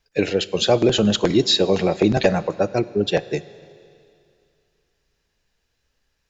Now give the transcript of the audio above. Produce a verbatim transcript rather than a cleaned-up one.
Els responsables són escollits segons la feina que han aportat al projecte.